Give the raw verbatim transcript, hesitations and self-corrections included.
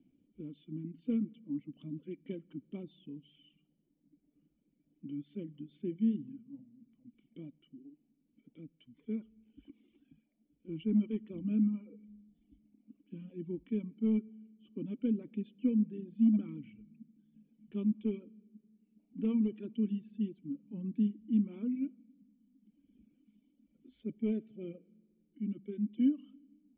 la Semaine Sainte. Bon, je prendrai quelques passos de celle de Séville. Bon, on ne peut pas tout, on peut pas tout faire. J'aimerais quand même bien évoquer un peu ce qu'on appelle la question des images. Quand euh, dans le catholicisme on dit image, ça peut être une peinture,